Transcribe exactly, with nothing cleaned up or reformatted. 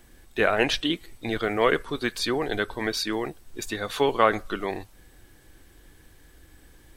Der Einstieg in Ihre neue Position in der Kommission ist ihr hervorragend gelungen.